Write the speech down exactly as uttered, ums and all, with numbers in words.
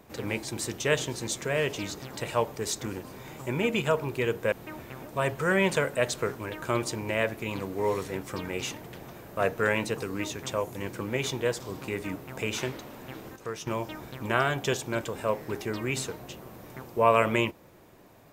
to make some suggestions and strategies to help this student and maybe help them get a better. Librarians are expert when it comes to navigating the world of information. Librarians at the Research Help and Information Desk will give you patient, personal, non-judgmental help with your research. While our main